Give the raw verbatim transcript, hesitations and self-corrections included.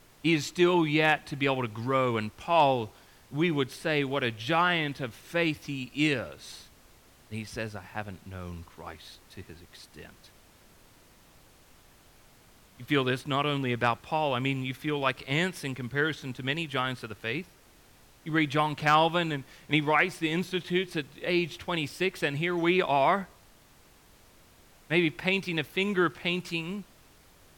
He is still yet to be able to grow. And Paul, we would say, what a giant of faith he is. And he says, I haven't known Christ to his extent. You feel this not only about Paul. I mean, you feel like ants in comparison to many giants of the faith. You read John Calvin, and, and he writes the Institutes at age twenty-six, and here we are, maybe painting a finger painting